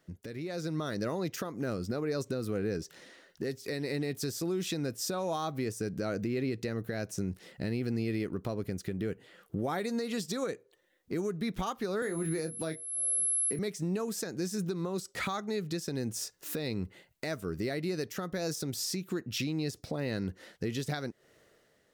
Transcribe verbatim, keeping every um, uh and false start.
that he has in mind that only Trump knows. Nobody else knows what it is. It's and, and it's a solution that's so obvious that the, the idiot Democrats and, and even the idiot Republicans can do it. Why didn't they just do it? It would be popular. It would be like, it makes no sense. This is the most cognitive dissonance thing ever. The idea that Trump has some secret genius plan they just haven't.